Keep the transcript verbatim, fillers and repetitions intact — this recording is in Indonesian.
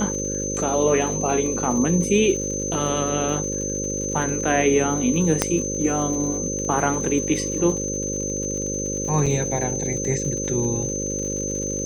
kalau yang paling common sih uh, pantai yang ini nggak sih, yang Parangtritis itu? Oh iya, Parangtritis, betul.